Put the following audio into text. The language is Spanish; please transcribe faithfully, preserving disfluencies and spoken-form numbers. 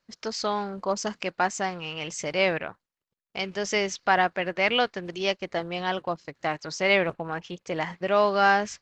Estos son cosas que pasan en el cerebro. Entonces, para perderlo tendría que también algo afectar tu cerebro, como dijiste, las drogas